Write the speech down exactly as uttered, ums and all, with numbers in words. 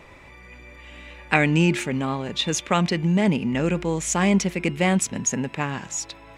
Our need for knowledge has prompted many notable scientific advancements in the past.